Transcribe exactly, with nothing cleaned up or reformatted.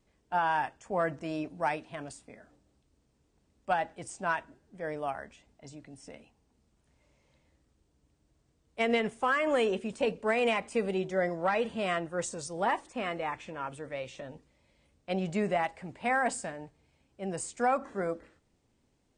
uh, toward the right hemisphere. But it's not very large, as you can see. And then finally, if you take brain activity during right-hand versus left-hand action observation, and you do that comparison, in the stroke group,